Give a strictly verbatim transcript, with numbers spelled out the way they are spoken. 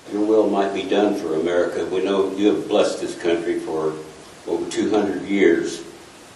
your will might be done for America. We know you have blessed this country for over two hundred years.